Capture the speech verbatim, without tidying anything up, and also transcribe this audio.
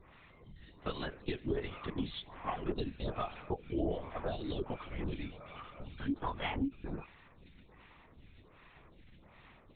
But let's get ready to be stronger than ever for all of our local community. Until then,